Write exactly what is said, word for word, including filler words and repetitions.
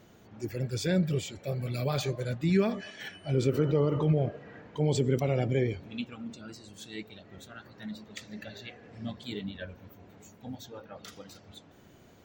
diferentes centros, estando en la base operativa, a los efectos de ver cómo, cómo se prepara la previa. Ministro, muchas veces sucede que las personas que están en situación de calle no quieren ir a los refugios. ¿Cómo se va a trabajar con esas personas?